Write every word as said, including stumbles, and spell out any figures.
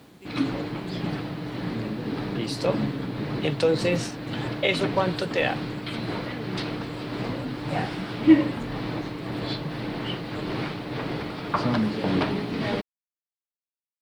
¿Listo? Entonces, ¿eso cuánto te da?